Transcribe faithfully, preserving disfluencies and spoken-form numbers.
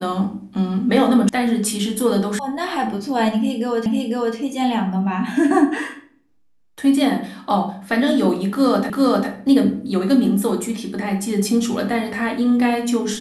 能嗯没有那么，但是其实做的都是。哦，那还不错哎，你可以给我，你可以给我推荐两个吗？推荐哦，反正有一个个那个有一个名字我具体不太记得清楚了，但是它应该就是。